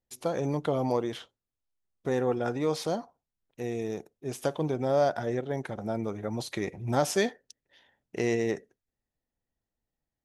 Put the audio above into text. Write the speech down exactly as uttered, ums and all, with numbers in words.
Esta, él nunca va a morir, pero la diosa eh, está condenada a ir reencarnando, digamos que nace, eh,